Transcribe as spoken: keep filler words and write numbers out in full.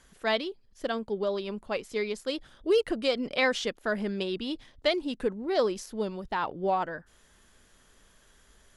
"Freddie," said Uncle William quite seriously, "we could get an airship for him maybe. Then he could really swim without water."